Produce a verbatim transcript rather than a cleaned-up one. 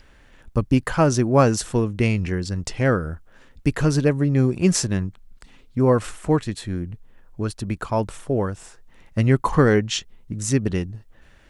But because it was full of dangers and terror, because at every new incident your fortitude was to be called forth, and your courage exhibited,